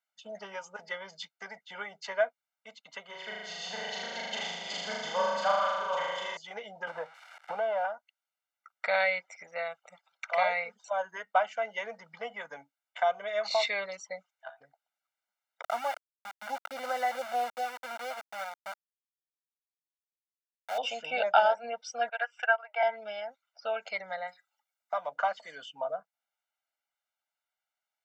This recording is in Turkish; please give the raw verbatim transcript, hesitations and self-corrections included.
Çince yazıda cevizcikleri ciro içeren iç içe geçmiş cevizciğini indirdi. Bu ne ya? Gayet güzeldi. Gayet, Gayet güzeldi. Ben şu an yerin dibine girdim. Kendime en fazla... Şöylese. Yani. Ama bu kelimeleri bulduğum diye çünkü ağzın yapısına göre sıralı gelmeyen zor kelimeler. Tamam, kaç veriyorsun bana?